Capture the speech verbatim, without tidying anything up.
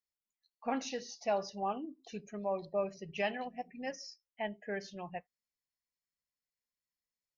Conscience tells one to promote both the general happiness and personal happiness.